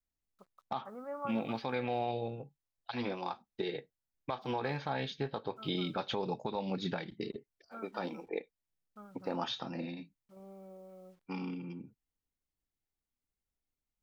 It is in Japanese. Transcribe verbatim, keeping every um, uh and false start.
そっか。アあ、ニメもありもう、もうそれますよね。も、アニメもあって、まあその連載してた時がちょうど子供時代で、リアルタイうんうん。ムでうん見てましたね。うん。えー、うん。